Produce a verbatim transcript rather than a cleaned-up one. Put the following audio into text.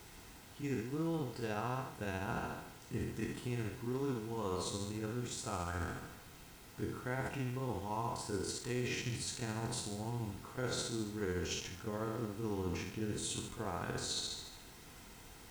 He will doubt that if the can really was on the other side. The crafty Mohawks had stationed scouts along the crest of the ridge to guard the village against surprise.